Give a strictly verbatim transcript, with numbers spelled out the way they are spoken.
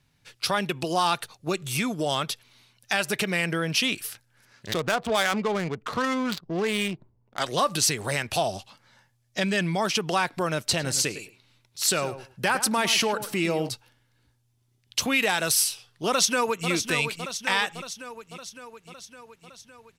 trying to block what you want as the commander-in-chief. Yeah. So that's why I'm going with Cruz, Lee. I'd love to see Rand Paul. And then Marsha Blackburn of Tennessee. Tennessee. So, so that's, that's my, my short, short field. field. Tweet at us. Let us know what let you think. At